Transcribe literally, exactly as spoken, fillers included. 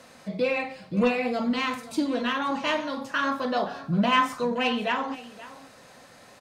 They're wearing a mask too, and I don't have no time for no masquerade. I don't